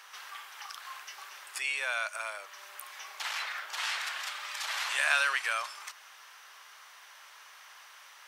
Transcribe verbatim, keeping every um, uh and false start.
The, uh, uh, yeah, there we go.